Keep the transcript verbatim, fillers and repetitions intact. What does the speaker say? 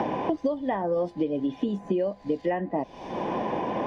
Los dos lados del edificio de planta